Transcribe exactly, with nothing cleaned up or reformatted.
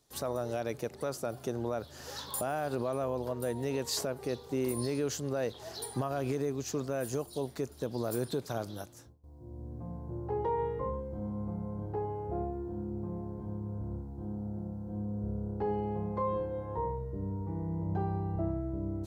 салганга аракет кыласыз. Анткени булар баары бала болгондой эмнеге тыштап кетти, эмнеге ушундай мага керек учурда жок болуп кетти, булар өтө таарынат.